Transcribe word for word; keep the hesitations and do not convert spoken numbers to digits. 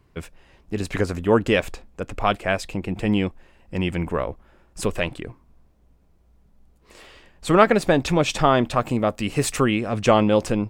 It is because of your gift that the podcast can continue and even grow. So thank you. So we're not going to spend too much time talking about the history of John Milton